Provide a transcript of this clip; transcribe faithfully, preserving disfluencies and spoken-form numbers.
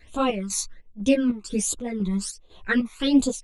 fires dimmed his splendours, and faintest